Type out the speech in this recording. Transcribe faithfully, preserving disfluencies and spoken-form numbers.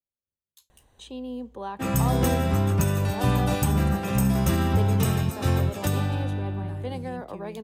Chini, black olive, then you're going to mix up a little mayonnaise, red wine vinegar, oregano.